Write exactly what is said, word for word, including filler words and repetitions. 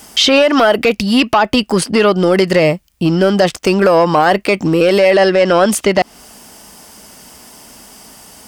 Share market ಈ ಪಾಟಿ ಕುಸ್ದಿರೋದು ನೋಡಿದ್ರೆ ಇನ್ನೊಂದಷ್ಟು ತಿಂಗಳು ಮಾರ್ಕೆಟ್ ಮೇಲೆ ಹೇಳಲ್ವೇನೋ ಅನ್ಸ್ತಿದೆ.